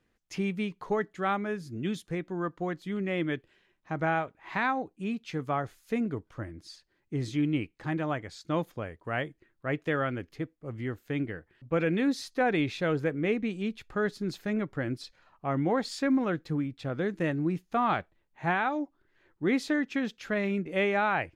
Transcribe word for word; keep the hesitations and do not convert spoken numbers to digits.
T V, court dramas, newspaper reports, you name it, about how each of our fingerprints is unique, kind of like a snowflake, right? Right there on the tip of your finger. But a new study shows that maybe each person's fingerprints are more similar to each other than we thought. How? Researchers trained A I